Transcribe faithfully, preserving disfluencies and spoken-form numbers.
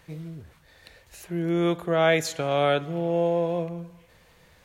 Through Christ our Lord.